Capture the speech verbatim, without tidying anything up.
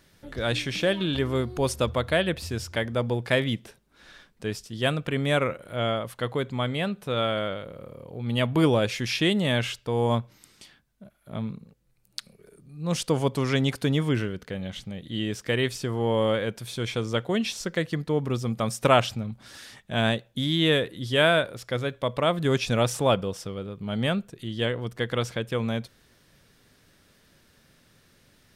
Ощущали ли вы постапокалипсис, когда был ковид? То есть я, например, в какой-то момент у меня было ощущение, что, ну, что вот уже никто не выживет, конечно, и, скорее всего, это все сейчас закончится каким-то образом там страшным. И я, сказать по правде, очень расслабился в этот момент, и я вот как раз хотел на это